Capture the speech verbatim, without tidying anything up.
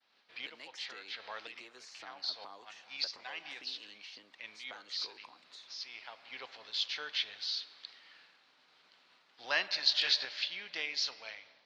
beautiful the next church day, of Our Lady of the Council on East ninetieth Street in New York City. See how beautiful this church is. Lent is just a few days away.